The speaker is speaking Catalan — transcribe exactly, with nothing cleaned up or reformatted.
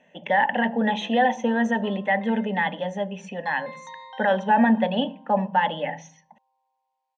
reconeixia les seves habilitats ordinàries addicionals, però els va mantenir com pàries.